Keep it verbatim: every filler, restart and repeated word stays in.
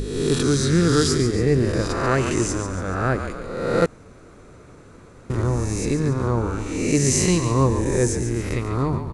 It was university in the hike is on the hike. You know, even though it's the same level as anything else.